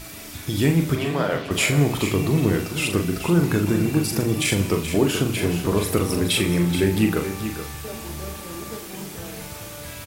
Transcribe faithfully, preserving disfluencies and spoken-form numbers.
Я не понимаю, почему кто-то думает, что биткоин когда-нибудь станет чем-то большим, чем просто развлечением для гиков.